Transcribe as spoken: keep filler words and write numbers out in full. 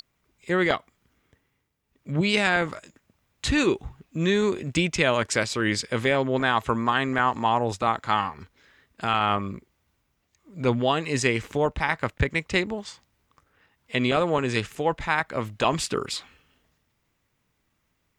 here we go. We have two new detail accessories available now from mind mount models dot com. Um, the one is a four-pack of picnic tables, and the other one is a four-pack of dumpsters.